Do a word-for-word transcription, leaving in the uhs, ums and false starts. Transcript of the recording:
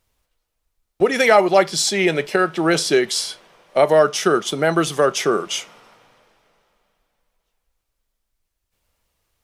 What do you think I would like to see in the characteristics of our church, the members of our church?